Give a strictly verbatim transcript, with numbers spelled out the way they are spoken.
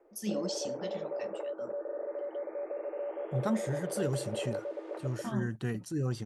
自由行的这种感觉呢？我当时是自由行去的，就是、嗯、对自由行